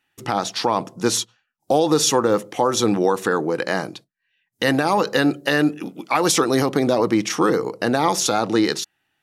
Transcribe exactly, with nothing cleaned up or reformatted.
past Trump, this all this sort of partisan warfare would end. And now, and and I was certainly hoping that would be true. And now, sadly, it's